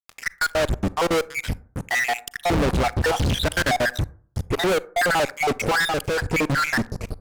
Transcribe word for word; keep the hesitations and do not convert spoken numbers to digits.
thirteen hundred.